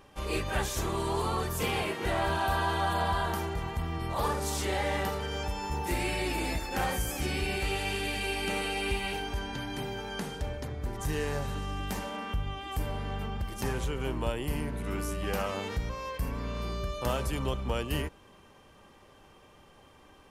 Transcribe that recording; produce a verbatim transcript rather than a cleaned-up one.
И прошу Тебя, Отче, Ты их прости. Где, где же вы, мои друзья? Одинок мои.